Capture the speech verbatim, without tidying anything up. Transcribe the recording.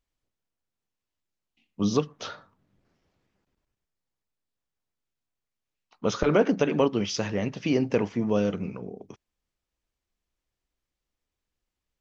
بالظبط. بس خلي بالك الطريق برضو مش سهل، يعني انت في انتر وفي بايرن و...